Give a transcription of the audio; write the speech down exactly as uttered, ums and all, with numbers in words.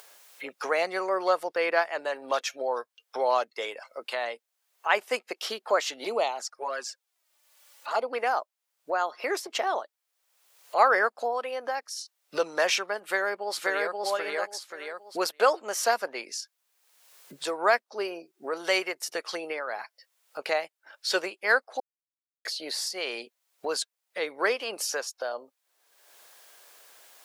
granular level data, and then much more broad data, okay? I think the key question you asked was, how do we know? Well, here's the challenge. Our air quality index, the measurement variables, variables for the air quality for the air was built in the seventies, directly related to the Clean Air Act, okay? So the air quality index you see was a rating system